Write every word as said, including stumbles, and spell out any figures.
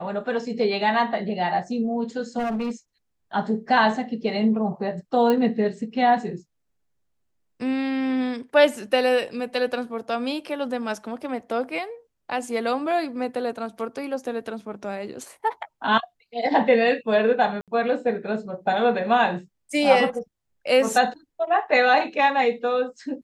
Bueno, pero si te llegan a llegar así muchos zombies a tu casa que quieren romper todo y meterse, ¿qué haces? Mm, pues tele- me teletransporto a mí, que los demás como que me toquen hacia el hombro y me teletransporto y los teletransporto a ellos. Ah, a tener el poder de también poderlos teletransportar a los demás. Sí, Ah, es, porque es transportas tú sola, te vas y quedan ahí todos.